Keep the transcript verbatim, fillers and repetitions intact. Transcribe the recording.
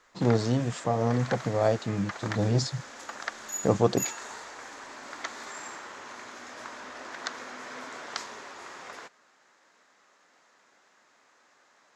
Inclusive, falando em copyright e tudo isso, eu vou ter que.